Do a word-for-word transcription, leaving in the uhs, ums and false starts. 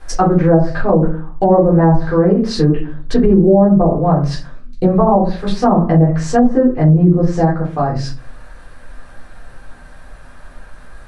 of a dress coat or of a masquerade suit to be worn but once involves for some an excessive and needless sacrifice.